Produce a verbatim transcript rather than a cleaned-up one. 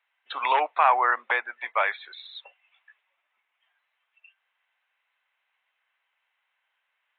to low-power embedded devices.